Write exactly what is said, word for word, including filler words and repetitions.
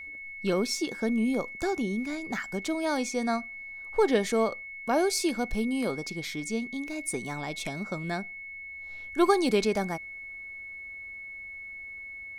游戏和女友到底应该哪个重要一些呢？或者说，玩游戏和陪女友的这个时间应该怎样来权衡呢？如果你对这档感